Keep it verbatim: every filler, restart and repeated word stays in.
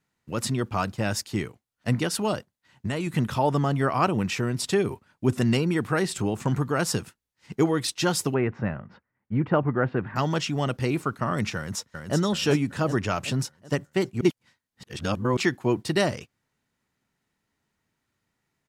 what's in your podcast queue. And guess what? Now you can call them on your auto insurance too with the Name Your Price tool from Progressive. It works just the way it sounds. You tell Progressive how much you want to pay for car insurance, and they'll show you coverage options that fit your, your quote today.